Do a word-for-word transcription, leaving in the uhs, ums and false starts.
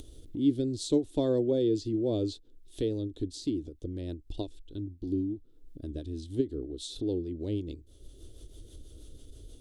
Even so far away as he was, Phelan could see that the man puffed and blew, and that his vigor was slowly waning.